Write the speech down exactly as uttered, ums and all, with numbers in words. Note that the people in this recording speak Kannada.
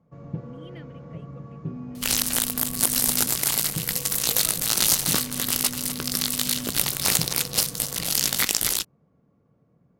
ನೀನು ಅವರಿಗೆ ಕೈ ಕೊಟ್ಟಿದ್ದು.